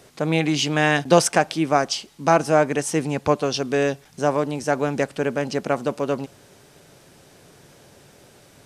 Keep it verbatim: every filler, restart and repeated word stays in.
to mieliśmy doskakiwać bardzo agresywnie po to, żeby zawodnik Zagłębia, który będzie prawdopodobnie